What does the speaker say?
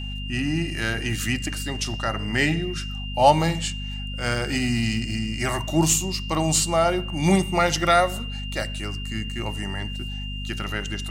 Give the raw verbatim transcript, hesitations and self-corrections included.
e uh, evita que se tenham que deslocar meios, homens uh, e, e, e recursos para um cenário muito mais grave, que é aquele que, que obviamente, que através deste